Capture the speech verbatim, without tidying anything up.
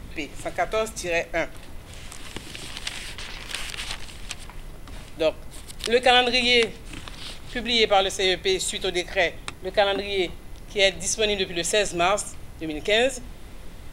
P cent quatorze tiret un. Donc, le calendrier publié par le C E P suite au décret, le calendrier qui est disponible depuis le seize mars deux mille quinze,